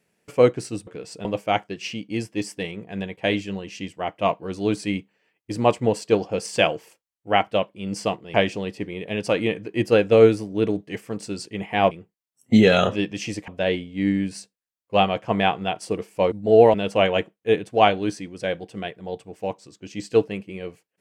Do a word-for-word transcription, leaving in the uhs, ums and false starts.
focuses on the fact that she is this thing, and then occasionally she's wrapped up, whereas Lucy is much more still herself, wrapped up in something, occasionally tipping. And it's like, you know, it's like those little differences in how yeah that she's they use glamour come out in that sort of focus more on. That's why like it's why Lucy was able to make the multiple foxes, because she's still thinking of